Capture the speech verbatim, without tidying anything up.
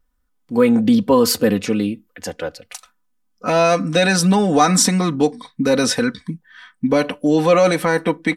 going deeper spiritually, et cetera, et cetera? Uh, there is no one single book that has helped me. But overall, if I had to pick